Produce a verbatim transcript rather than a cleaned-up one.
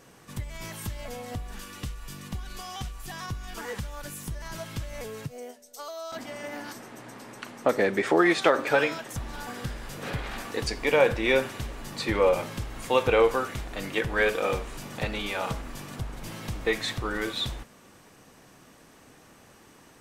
One more time, we're gonna celebrate. Oh yeah. Okay, before you start cutting, it's a good idea to uh, flip it over and get rid of any uh, big screws